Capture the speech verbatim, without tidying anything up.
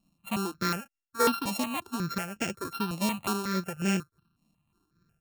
Phần mười tám. Với sự ra mắt hình thái tại thị trường One Online Việt Nam.